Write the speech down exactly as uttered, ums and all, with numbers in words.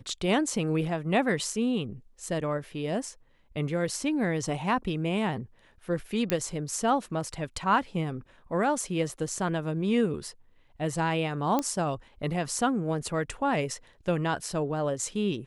"Such dancing we have never seen," said Orpheus, "and your singer is a happy man, for Phoebus himself must have taught him, or else he is the son of a muse, as I am also, and have sung once or twice, though not so well as he."